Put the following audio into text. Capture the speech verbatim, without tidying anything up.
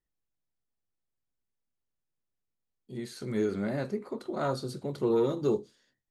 Isso mesmo, é, tem que controlar. Se você controlando.